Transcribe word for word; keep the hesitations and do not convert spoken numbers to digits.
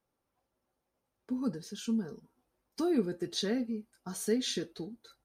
Погодився Шумило. Той у Витичеві, а сей ще тут.